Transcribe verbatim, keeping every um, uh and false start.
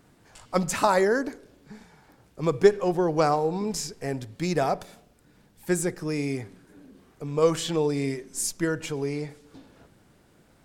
I'm tired. I'm a bit overwhelmed and beat up, physically, emotionally, spiritually.